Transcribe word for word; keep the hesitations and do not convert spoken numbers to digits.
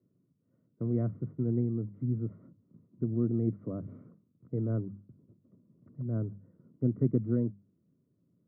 And we ask this in the name of Jesus, the Word made flesh. Amen. Amen. I'm going to take a drink.